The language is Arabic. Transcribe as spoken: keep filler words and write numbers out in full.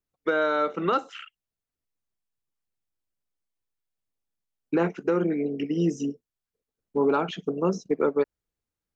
ب- في النصر. لعب في الدوري الإنجليزي وما بيلعبش في النصر، يبقى